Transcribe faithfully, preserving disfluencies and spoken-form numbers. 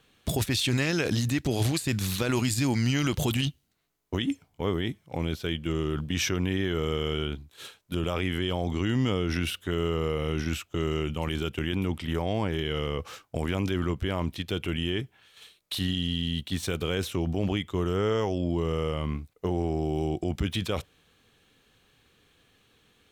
professionnel, l'idée pour vous, c'est de valoriser au mieux le produit ? Oui, oui, oui. On essaye de le bichonner euh, de l'arrivée en grume jusque, jusque dans les ateliers de nos clients. Et euh, on vient de développer un petit atelier qui, qui s'adresse aux bons bricoleurs ou euh, aux, aux petits artisans.